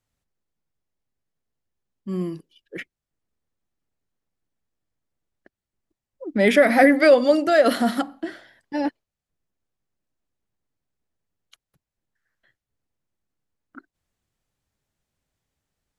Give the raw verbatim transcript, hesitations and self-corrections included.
嗯，没事儿，还是被我蒙对了。